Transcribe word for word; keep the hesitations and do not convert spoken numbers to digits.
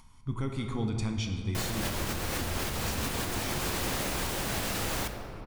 Bukoki called attention to these